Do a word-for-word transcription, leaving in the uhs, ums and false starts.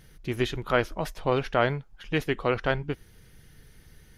die sich im Kreis Ostholstein, Schleswig-Holstein befinden.